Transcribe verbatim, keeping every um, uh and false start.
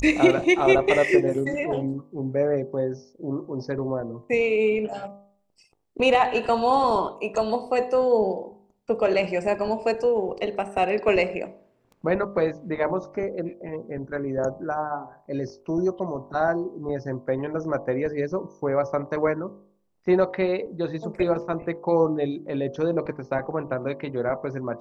Ahora, ahora para tener un, Sí, un, un bebé, pues un, un ser humano. sí, no. Mira, ¿y cómo, y cómo fue tu, tu colegio? O sea, ¿cómo fue tu, el pasar el colegio? Bueno, pues digamos que en, en- en realidad la, el estudio como tal, mi desempeño en las materias y eso fue bastante bueno, sino que yo sí Ok. sufrí bastante con el, el hecho de lo que te estaba comentando de que yo era pues el más